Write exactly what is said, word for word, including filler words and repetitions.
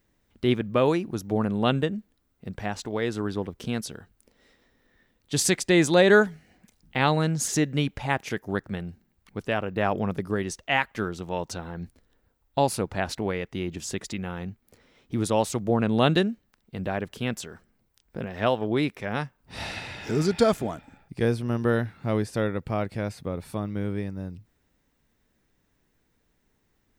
David Bowie was born in London and passed away as a result of cancer. Just six days later, Alan Sidney Patrick Rickman, without a doubt one of the greatest actors of all time, also passed away at the age of sixty-nine. He was also born in London and died of cancer. Been a hell of a week, huh? It was a tough one. You guys remember how we started a podcast about a fun movie and then